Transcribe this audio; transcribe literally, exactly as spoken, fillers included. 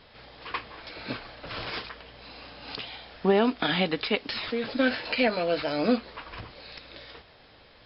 Well, I had to check to see if my camera was on.